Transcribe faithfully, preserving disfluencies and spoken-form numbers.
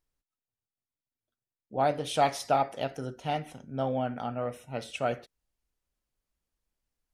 Why the shot stopped after the tenth, no one on Earth has tried to